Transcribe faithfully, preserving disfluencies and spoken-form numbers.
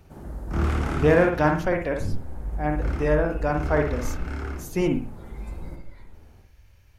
There are gunfighters and there are gunfighters. Scene.